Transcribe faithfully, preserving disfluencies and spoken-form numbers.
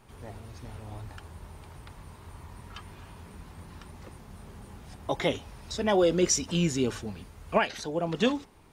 That was not on. Okay, so that way it makes it easier for me. Alright, so what I'm gonna do,